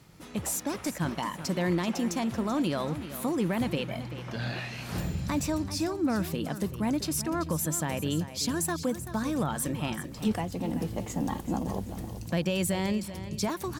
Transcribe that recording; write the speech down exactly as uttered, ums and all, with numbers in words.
Expect to come back to their nineteen ten Colonial, fully renovated. Until Jill Murphy of the Greenwich Historical Society shows up with bylaws in hand. You guys are going to be fixing that in a little bit. By day's end, Jeff will